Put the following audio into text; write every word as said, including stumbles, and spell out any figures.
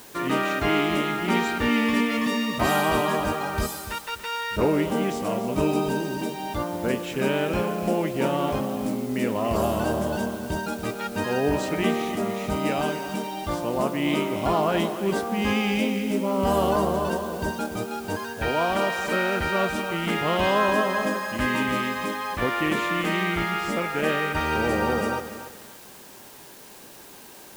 Свечки из пива, дойди со мною, вечеря моя мила. То slyšíš, jak slaví hajku zpívá, lásce zaspívá ti, potěší srdéčko.